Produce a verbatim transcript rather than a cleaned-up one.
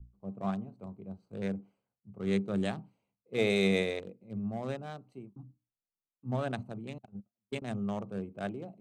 cuatro años, tengo que ir a hacer un proyecto allá. Eh, en Módena, sí, Módena está bien, bien al norte de Italia,